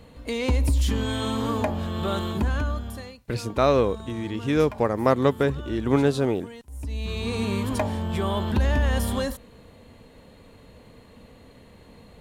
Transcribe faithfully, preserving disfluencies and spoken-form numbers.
Presentado y dirigido por Amar López y Luna Yamil.